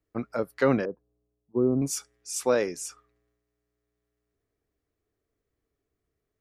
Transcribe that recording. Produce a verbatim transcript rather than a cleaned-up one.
of gonad, wounds, slays.